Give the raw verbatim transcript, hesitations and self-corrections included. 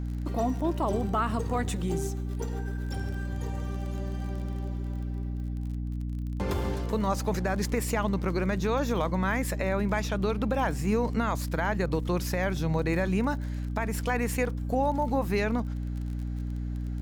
com.au barra português. O nosso convidado especial no programa de hoje, logo mais, é o embaixador do Brasil na Austrália, doutor Sérgio Moreira Lima, para esclarecer como o governo